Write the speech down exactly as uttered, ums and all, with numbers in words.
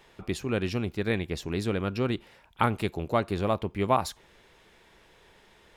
sulle regioni tirreniche e sulle isole maggiori, anche con qualche isolato piovasco.